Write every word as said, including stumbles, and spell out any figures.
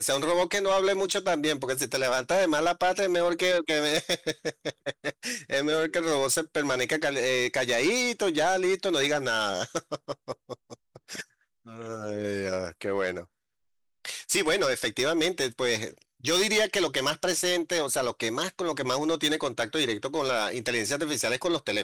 sea un robot que no hable mucho también, porque si te levanta de mala pata es mejor que, que me- es mejor que el robot se permanezca cal- eh, calladito, ya listo, no diga nada. Ay, ah, qué bueno. Sí, bueno, efectivamente, pues yo diría que lo que más presente, o sea, lo que más con lo que más uno tiene contacto directo con la inteligencia artificial es con los teléfonos.